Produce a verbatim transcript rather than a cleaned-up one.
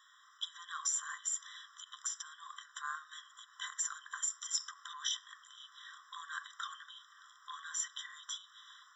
Even outside the external environment impacts on us disproportionately on our economy, on our security,